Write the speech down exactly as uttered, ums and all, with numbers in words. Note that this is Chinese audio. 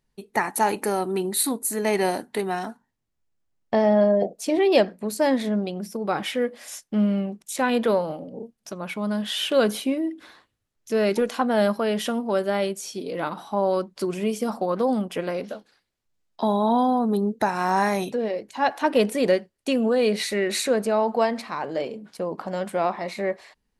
打造一个民宿之类的，对吗？呃，其实也不算是民宿吧，是嗯，像一种怎么说呢，社区。对，就是他们会生活在一起，然后组织一些活动之类的。哦，明白。对，他，他给自己的定位是社交观察类，就可能主要还是